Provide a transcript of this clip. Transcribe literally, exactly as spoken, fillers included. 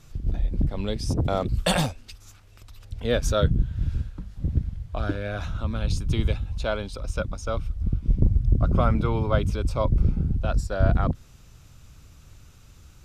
and come loose. Um, yeah, so I, uh, I managed to do the challenge that I set myself. I climbed all the way to the top. That's uh, out